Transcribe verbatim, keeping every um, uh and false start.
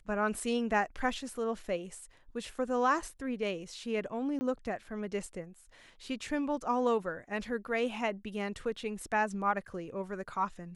But on seeing that precious little face, which for the last three days she had only looked at from a distance, she trembled all over, and her grey head began twitching spasmodically over the coffin.